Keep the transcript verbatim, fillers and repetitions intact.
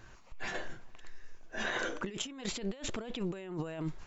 включи мерседес против бмв